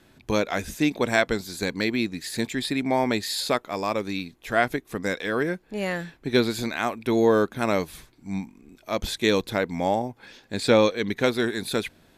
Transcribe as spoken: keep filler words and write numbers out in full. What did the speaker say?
But I think what happens is that maybe the Century City Mall may suck a lot of the traffic from that area. Yeah. Because it's an outdoor kind of upscale type mall. And so, and because they're in such